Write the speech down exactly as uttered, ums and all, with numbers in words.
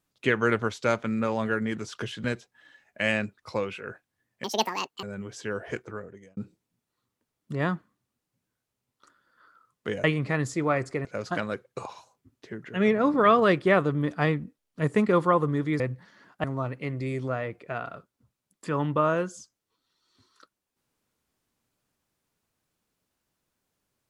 get rid of her stuff and no longer need the squish in it, and closure. And she gets all that. And then we see her hit the road again. Yeah. But yeah, I can kind of see why it's getting. That was kind of like, oh, teardrop. I mean, overall, like, yeah, the I I think overall the movie had a lot of indie like uh, film buzz.